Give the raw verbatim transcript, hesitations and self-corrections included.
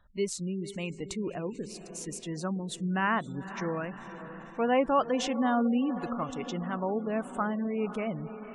This news made the two eldest sisters almost mad with joy, for they thought they should now leave the cottage and have all their finery again,